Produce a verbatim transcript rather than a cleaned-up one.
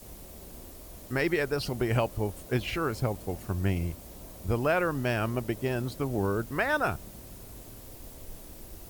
Maybe this will be helpful. It sure is helpful for me. The letter Mem begins the word manna.